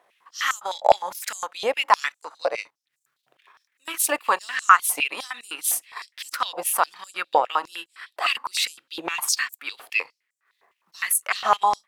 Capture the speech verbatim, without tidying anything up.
هوا آفتابیه به درد بخوره. مثل کلاه حصیری هم نیست که تابستان‌های بارانی در گوشه بی‌مصرف بیفته. وضع هوا